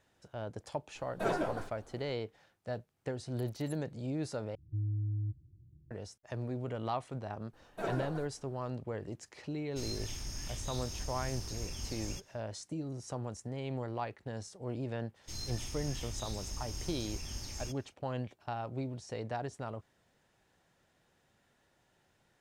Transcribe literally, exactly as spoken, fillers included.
Uh, the top shard is qualified today, that there's a legitimate use of a artist, and we would allow for them. And then there's the one where it's clearly uh, someone trying to, to uh, steal someone's name or likeness, or even infringe on someone's I P, at which point uh, we would say that is not okay.